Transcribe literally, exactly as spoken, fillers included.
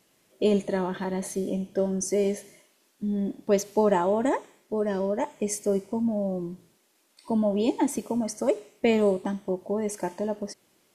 el trabajar así. Entonces, pues por ahora, por ahora estoy como, como bien, así como estoy, pero tampoco descarto la posibilidad